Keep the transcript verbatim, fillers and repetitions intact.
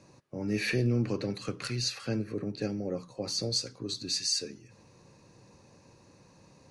En effet, nombre d'entreprises freinent volontairement leur croissance à cause de ces seuils.